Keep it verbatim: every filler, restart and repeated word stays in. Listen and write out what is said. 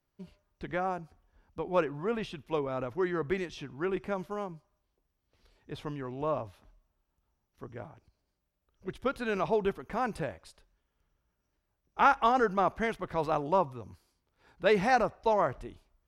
to God, but what it really should flow out of, where your obedience should really come from, is from your love for God, which puts it in a whole different context. I honored my parents because I loved them. They had authority.